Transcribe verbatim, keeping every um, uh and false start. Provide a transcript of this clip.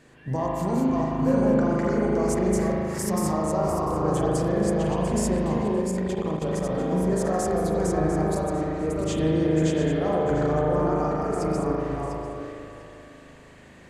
Բաքվում Լևոն Գանգլիում տասնից հազար ախտավերջացիներից նշանքի սերմակով էստիկ չկոնտեքստավորում ես կասկածում ես անձանցած երկիչների երկիչների վրա, որ կարող են այս